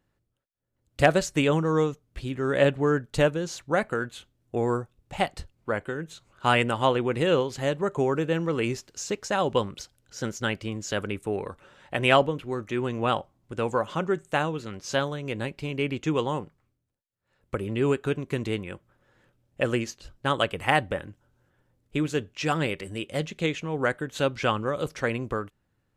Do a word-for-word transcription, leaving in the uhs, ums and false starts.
Tevis, the owner of Peter Edward Tevis Records, or Pet Records, high in the Hollywood Hills, had recorded and released six albums since nineteen seventy-four, and the albums were doing well, with over one hundred thousand selling in nineteen eighty-two alone. But he knew it couldn't continue. At least, not like it had been. He was a giant in the educational record subgenre of training bird.